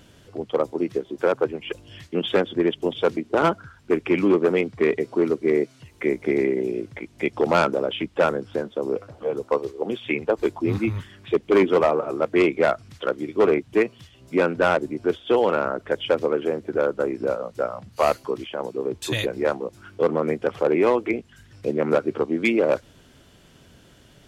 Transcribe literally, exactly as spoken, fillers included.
Appunto la politica si tratta di un, di un senso di responsabilità, perché lui ovviamente è quello che, che, che, che, che comanda la città, nel senso a livello proprio come sindaco, e quindi mm-hmm. si è preso la, la, la bega, tra virgolette, di andare di persona, ha cacciato la gente da, da, da, da un parco, diciamo, dove sì. tutti andiamo normalmente a fare yogi, e li hanno andati proprio via.